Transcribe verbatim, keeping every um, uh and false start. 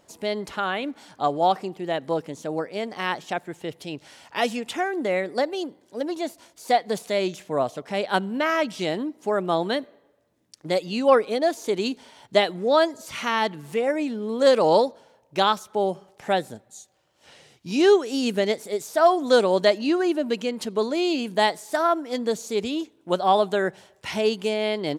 spend time uh, walking through that book. And so we're in Acts chapter fifteen. As you turn there, let me let me just set the stage for us, okay? Imagine for a moment that you are in a city that once had very little gospel presence. You even, it's, it's so little that you even begin to believe that some in the city, with all of their pagan and